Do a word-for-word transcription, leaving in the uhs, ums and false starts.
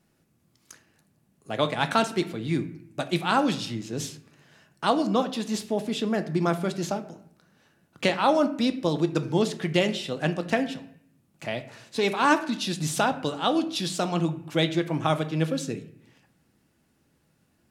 Like, okay, I can't speak for you, but if I was Jesus, I will not choose these four fishermen to be my first disciple. Okay, I want people with the most credential and potential. Okay, so if I have to choose disciple, I would choose someone who graduated from Harvard University.